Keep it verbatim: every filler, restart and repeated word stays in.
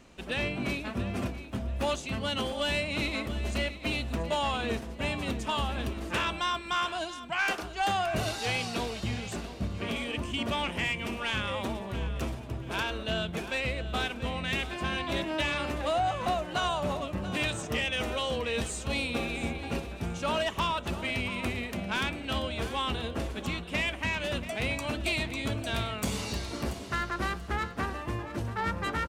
Today, before she went away, said, be a good boy, bring me a toy. I'm my mama's bright joy. There ain't no use for you to keep on hanging around. I love you, babe, but I'm gonna have to turn you down. Oh, oh Lord, this skelly roll is sweet, surely hard to beat. I know you want it, but you can't have it. I ain't gonna give you none.